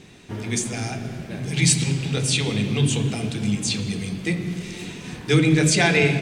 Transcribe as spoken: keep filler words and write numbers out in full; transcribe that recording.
di questa ristrutturazione, non soltanto edilizia ovviamente. Devo ringraziare